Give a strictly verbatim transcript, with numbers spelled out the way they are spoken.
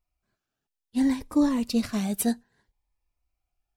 原来孤儿这孩子